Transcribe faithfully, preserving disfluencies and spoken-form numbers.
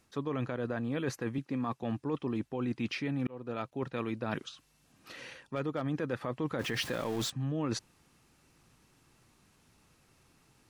episodul în care Daniel este victima complotului politicienilor de la curtea lui Darius. Vă aduc aminte de faptul că aceștia au smuls